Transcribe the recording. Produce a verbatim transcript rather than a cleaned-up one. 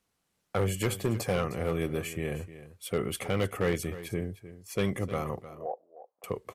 I was just in town earlier this year, so it was kinda crazy to think about what took place.